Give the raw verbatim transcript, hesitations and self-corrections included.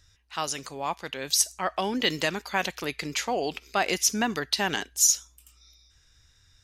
Housing cooperatives are owned and democratically controlled by its member tenants.